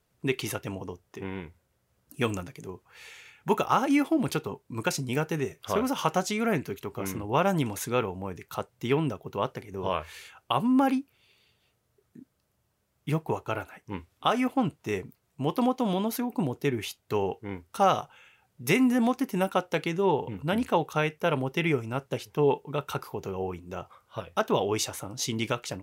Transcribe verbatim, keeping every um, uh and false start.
で喫茶店戻って読んだんだけど、うん、僕ああいう本もちょっと昔苦手で、それこそ二十歳ぐらいの時とか、はい、その藁にもすがる思いで買って読んだことはあったけど、はい、あんまりよくわからない、うん、ああいう本ってもともとものすごくモテる人か、うん、全然モテてなかったけど、うん、何かを変えたらモテるようになった人が書くことが多いんだ、はい、あとはお医者さん、心理学者の